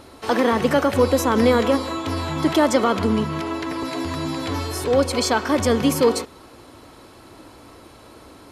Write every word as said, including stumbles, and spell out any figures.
अगर राधिका का फोटो सामने आ गया तो क्या जवाब दूंगी? सोच विशाखा, जल्दी सोच।